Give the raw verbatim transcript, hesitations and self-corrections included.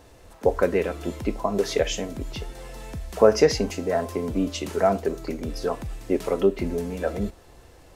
Può accadere a tutti quando si esce in bici. Qualsiasi incidente in bici durante l'utilizzo dei prodotti duemilaventi